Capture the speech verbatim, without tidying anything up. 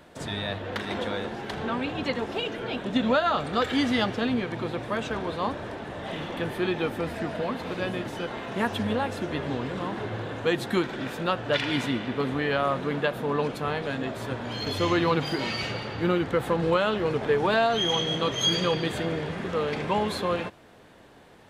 So yeah, really enjoyed it. No, he did okay, didn't he? He did well. Not easy, I'm telling you, because the pressure was on. You can feel it the first few points, but then it's uh, you have to relax a bit more, you know. But it's good. It's not that easy because we are doing that for a long time, and it's uh, it's always you want to you know to perform well, you want to play well, you want not to you know missing you know, any balls. So. It